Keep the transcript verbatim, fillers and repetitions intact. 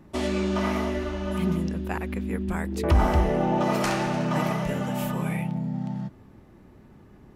And in the back of your parked car, I could build a fort.